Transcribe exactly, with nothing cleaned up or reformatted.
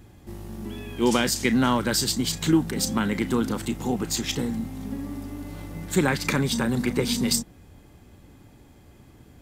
Du weißt genau, dass es nicht klug ist, meine Geduld auf die Probe zu stellen. Vielleicht kann ich deinem Gedächtnis